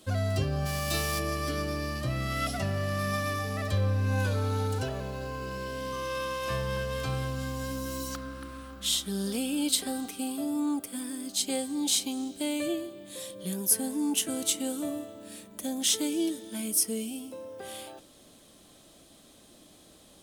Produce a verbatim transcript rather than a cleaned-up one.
十里长亭的践行碑，两樽浊酒，等谁来醉？